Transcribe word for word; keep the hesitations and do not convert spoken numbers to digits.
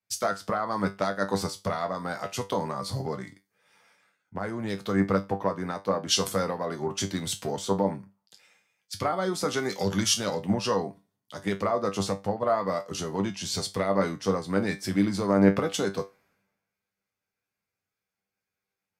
tak správame tak, ako sa správame a čo to o nás hovorí? Majú niektorí predpoklady na to, aby šoférovali určitým spôsobom? Správajú sa ženy odlišne od mužov? Ak je pravda, čo sa povráva, že vodiči sa správajú čoraz menej civilizovane, prečo je to